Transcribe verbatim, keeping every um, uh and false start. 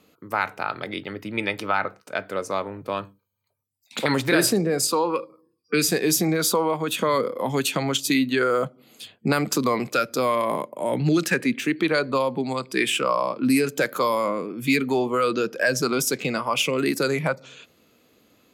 vártál meg így, amit így mindenki várt ettől az albumtól? Én most direkt... Őszintén szólva, őszintén, őszintén szólva hogyha, hogyha most így nem tudom, tehát a, a múlt heti Trippie Redd albumot és a Lil Tecca a Virgo World-öt ezzel össze kéne hasonlítani, hát